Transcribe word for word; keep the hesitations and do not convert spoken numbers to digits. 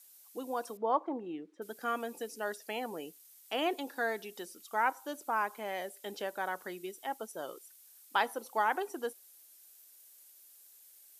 We want to welcome you to the Common Sense Nurse family and encourage you to subscribe to this podcast and check out our previous episodes. By subscribing to this